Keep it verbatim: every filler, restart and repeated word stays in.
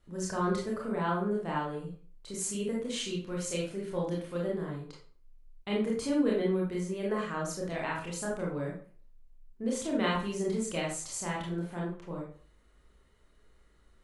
was gone to the corral in the valley to see that the sheep were safely folded for the night, and the two women were busy in the house with their after-supper work. Mister Matthews and his guest sat on the front porch.